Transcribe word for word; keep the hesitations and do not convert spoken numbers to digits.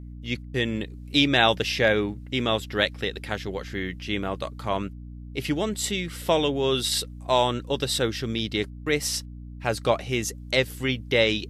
you can email the show, emails directly at the casual watcher at gmail dot com. If you want to follow us on other social media, Chris has got his Everyday